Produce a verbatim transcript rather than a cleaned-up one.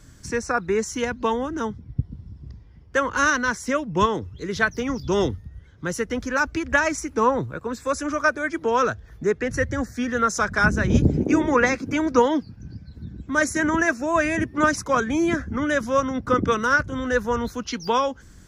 você saber se é bom ou não. Então, ah, nasceu bom, ele já tem o dom. Mas você tem que lapidar esse dom. É como se fosse um jogador de bola. De repente você tem um filho na sua casa aí e o moleque tem um dom. Mas você não levou ele para uma escolinha, não levou num campeonato, não levou num futebol.